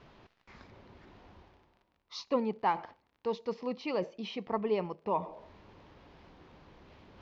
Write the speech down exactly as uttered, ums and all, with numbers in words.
Что не так? То, что случилось, ищи проблему, то.